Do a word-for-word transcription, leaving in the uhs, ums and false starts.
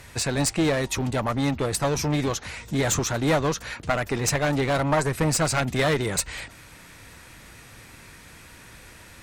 Zelensky ha hecho un llamamiento a Estados Unidos y a sus aliados para que les hagan llegar más defensas antiaéreas.